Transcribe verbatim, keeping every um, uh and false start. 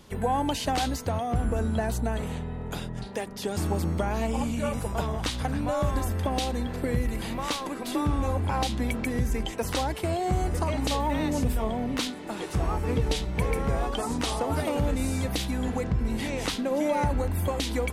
You are my shining star, but last night uh, that just wasn't right. Oh, girl, come on, uh, I come know on. This part ain't pretty, on, but you on. Know I'll be busy. That's why I can't talk long on the phone. Uh, it's hard for you, baby girl, come on. So honey, if you with me, yeah, know yeah. I work for your